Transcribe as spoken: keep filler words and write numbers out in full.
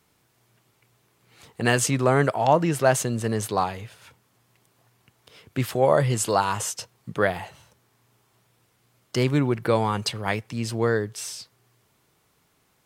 And as he learned all these lessons in his life, before his last breath, David would go on to write these words.